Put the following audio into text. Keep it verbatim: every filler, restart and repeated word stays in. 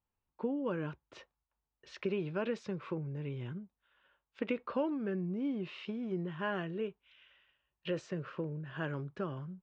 går att skriva recensioner igen. För det kom en ny, fin, härlig recension häromdagen.